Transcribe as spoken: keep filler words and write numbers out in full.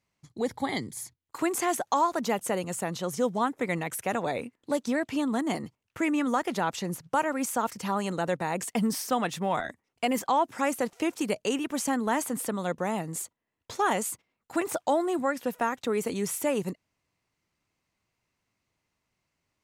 with Quince. Quince has all the jet-setting essentials you'll want for your next getaway, like European linen, premium luggage options, buttery soft Italian leather bags, and so much more. And is all priced at fifty to eighty percent less than similar brands. Plus, Quince only works with factories that use safe and